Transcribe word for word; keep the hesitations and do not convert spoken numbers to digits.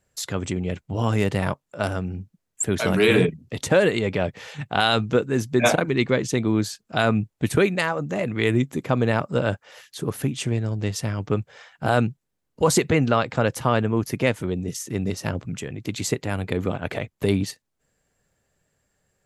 Discovery Junior had wired out. Um, feels oh, like really? an eternity ago. Um, but there's been yeah. so many great singles um, between now and then, really, that coming out that are sort of featuring on this album. Um, what's it been like, kind of tying them all together in this in this album journey? Did you sit down and go, right, okay, these?